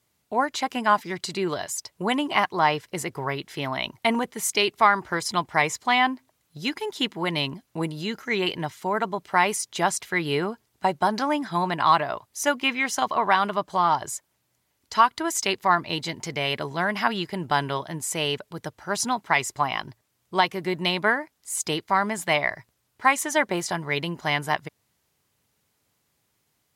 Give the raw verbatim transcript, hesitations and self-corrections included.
or checking off your to-do list. Winning at life is a great feeling. And with the State Farm Personal Price Plan, you can keep winning when you create an affordable price just for you by bundling home and auto. So give yourself a round of applause. Talk to a State Farm agent today to learn how you can bundle and save with the Personal Price Plan. Like a good neighbor, State Farm is there. Prices are based on rating plans that vary.